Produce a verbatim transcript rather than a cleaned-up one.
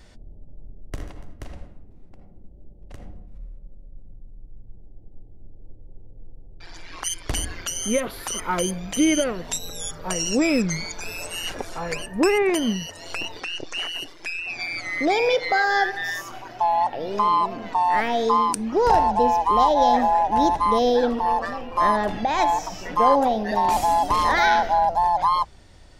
Yes, I did it! I win! I win! Mimi Pops! I, I good displaying with game. Uh, best going there. Ah!